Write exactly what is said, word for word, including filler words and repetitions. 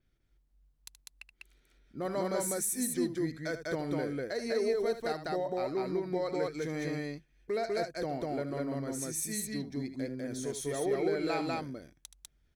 Nɔnɔme si dzogoe etɔ̃ le eye woƒe tagbɔ alo nugbɔ le tsyɔ̃e kple etɔ̃ le nɔnɔme si dzogoe ene susɔeawo le la me.